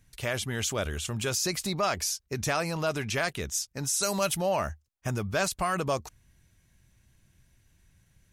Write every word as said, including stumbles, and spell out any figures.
Cashmere sweaters from just sixty bucks, Italian leather jackets, and so much more. And the best part about